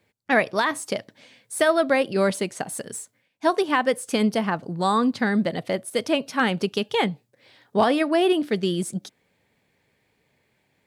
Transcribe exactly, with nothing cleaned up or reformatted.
All right, last tip, celebrate your successes. Healthy habits tend to have long-term benefits that take time to kick in. While you're waiting for these,